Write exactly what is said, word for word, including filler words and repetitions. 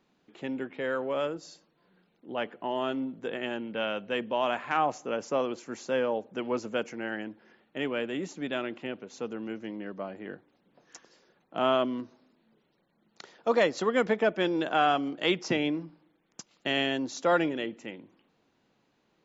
KinderCare was, like on, the, and uh, they bought a house that I saw that was for sale that was a veterinarian. Anyway, they used to be down on campus, so they're moving nearby here. Um, okay, so we're going to pick up in um, eighteen and starting in eighteen.